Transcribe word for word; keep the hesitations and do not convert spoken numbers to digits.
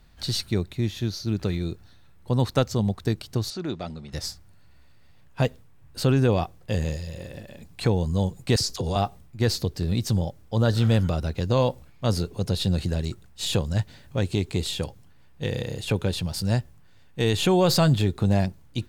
知識を吸収するというこのふたつを目的とする番組です。はい、それでは、えー、今日のゲストはゲストっていうのはいつも同じメンバーだけど、まず私の左師匠ね ワイケーケー 師匠、えー、紹介しますね、えー、しょうわさんじゅうきゅうねんいっ